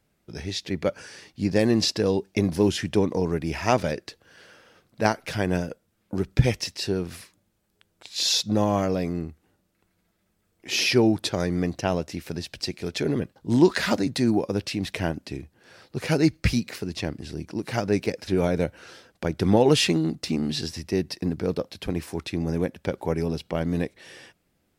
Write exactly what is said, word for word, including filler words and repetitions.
the history, but you then instill in those who don't already have it that kind of repetitive, snarling showtime mentality for this particular tournament. Look how they do what other teams can't do. Look how they peak for the Champions League. Look how they get through either by demolishing teams, as they did in the build-up to twenty fourteen when they went to Pep Guardiola's Bayern Munich,